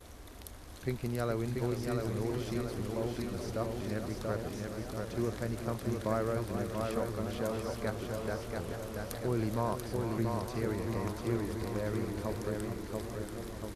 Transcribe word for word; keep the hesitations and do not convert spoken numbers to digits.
Pink and yellow invoices and order sheets and folded and stuffed in every crevice. To a penny company biros and every shotgun shell scattered, scattered, oily marks and green interior, interior, varying culprit.